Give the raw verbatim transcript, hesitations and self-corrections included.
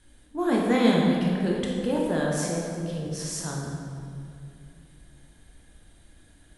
"Why, then we can go together," said the king's son.